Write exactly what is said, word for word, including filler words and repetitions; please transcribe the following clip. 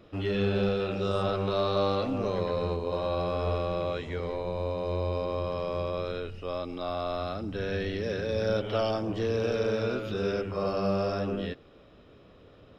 Tam